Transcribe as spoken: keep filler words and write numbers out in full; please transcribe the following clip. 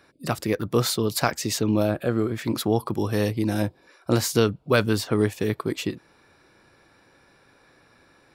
you'd have to get the bus or the taxi somewhere. Everything's walkable here, you know, unless the weather's horrific, which it